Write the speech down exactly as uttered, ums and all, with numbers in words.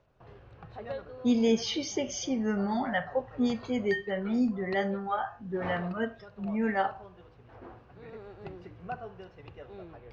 Il est successivement la propriété des familles de Lannoy de La Motte-Miolas.